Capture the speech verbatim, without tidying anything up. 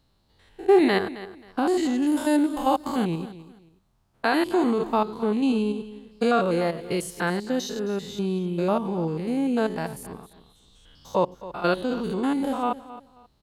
نه هاشون خیلی پاک کنی. اگه اون رو پاک کنی یا باید اسفنج داشته باشین یا حوله یا دستمال. خب حالا تو کدوم انتخاب